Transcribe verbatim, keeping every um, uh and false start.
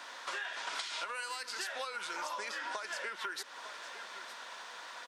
Everybody likes explosions. These light tubes are